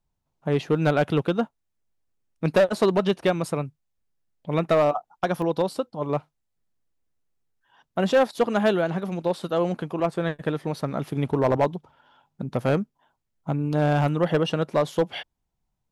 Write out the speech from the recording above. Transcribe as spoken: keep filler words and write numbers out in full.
هيشوي لنا الاكل وكده. انت اصلا البادجت كام مثلا؟ ولا انت حاجه في المتوسط ولا؟ انا شايف سخنه حلو يعني، حاجه في المتوسط قوي، ممكن كل واحد فينا يكلف له مثلا ألف جنيه كله على بعضه. انت فاهم؟ هن... هنروح يا باشا، نطلع الصبح.